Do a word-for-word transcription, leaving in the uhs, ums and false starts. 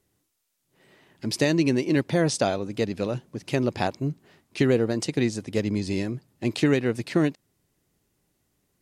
I'm standing in the inner peristyle of the Getty Villa with Ken LaPatten, curator of antiquities at the Getty Museum and curator of the current